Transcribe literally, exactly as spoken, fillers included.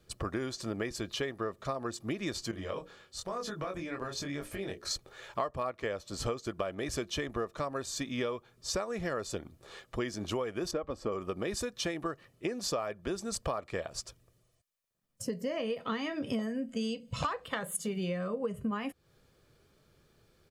It's produced in the Mesa Chamber of Commerce Media Studio, sponsored by the University of Phoenix. Our podcast is hosted by Mesa Chamber of Commerce C E O Sally Harrison. Please enjoy this episode of the Mesa Chamber Inside Business Podcast. Today, I am in the podcast studio with my